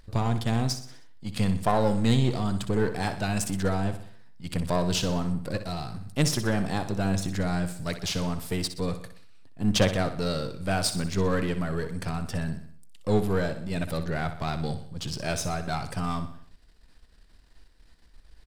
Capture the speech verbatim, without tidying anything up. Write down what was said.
podcast. You can follow me on Twitter at Dynasty Drive. You can follow the show on uh, Instagram at The Dynasty Drive, like the show on Facebook, and check out the vast majority of my written content over at the N F L Draft Bible, which is S I dot com.